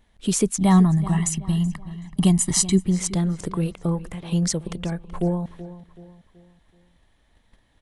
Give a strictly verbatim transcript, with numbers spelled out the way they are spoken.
She sits down on the grassy bank, against the stooping stem of the great oak that hangs over the dark pool.